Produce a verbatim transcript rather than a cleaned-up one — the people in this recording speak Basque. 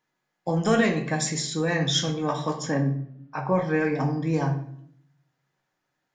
Ondoren ikasi zuen soinua jotzen, akordeoi handia.